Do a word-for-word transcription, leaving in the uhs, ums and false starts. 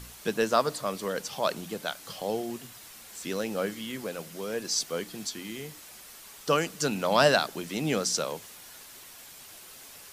But there's other times where it's hot and you get that cold feeling over you when a word is spoken to you. Don't deny that within yourself.